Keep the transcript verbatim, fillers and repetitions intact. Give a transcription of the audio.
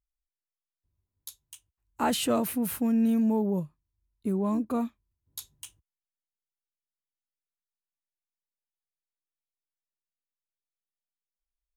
Aṣọ funfun ni mo wọ̀, ìwọ ńkọ́?